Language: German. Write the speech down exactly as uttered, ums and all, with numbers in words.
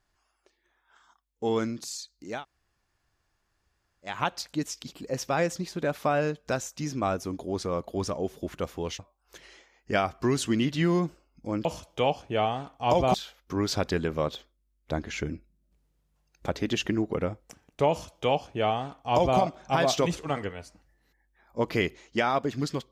Und ja, er hat jetzt, ich, es war jetzt nicht so der Fall, dass diesmal so ein großer, großer Aufruf davor stand. Ja, Bruce, we need you. Und doch, doch, ja, aber... Oh, Bruce hat delivered. Dankeschön. Pathetisch genug, oder? Doch, doch, ja, aber, oh, komm, halt, aber stopp. Nicht unangemessen. Okay, ja, aber ich muss noch